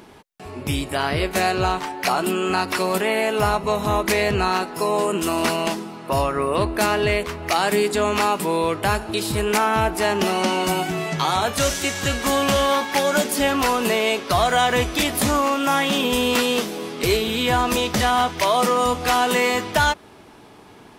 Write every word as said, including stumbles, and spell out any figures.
বিদায় বেলা কান্না করে লাভ হবে না কোনো, পরকালে পারি জমাবো ডাকিস না যেন। আজ অতীত গুলো পড়েছে মনে, করার কিছু নাই, এই আমিটা পরকালে তা